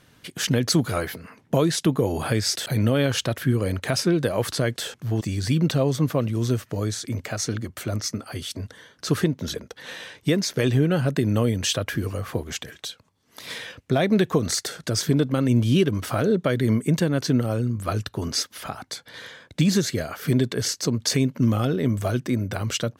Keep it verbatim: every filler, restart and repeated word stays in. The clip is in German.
Schnell zugreifen. Boys to Go heißt ein neuer Stadtführer in Kassel, der aufzeigt, wo die siebentausend von Joseph Beuys in Kassel gepflanzten Eichen zu finden sind. Jens Wellhöhner hat den neuen Stadtführer vorgestellt. Bleibende Kunst, das findet man in jedem Fall bei dem internationalen Waldkunstpfad. Dieses Jahr findet es zum zehnten Mal im Wald in Darmstadt